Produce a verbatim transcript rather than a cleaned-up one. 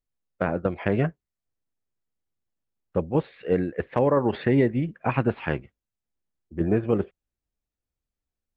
أقدم حاجة. طب بص، ال- الثورة الروسية دي أحدث حاجة بالنسبة لل...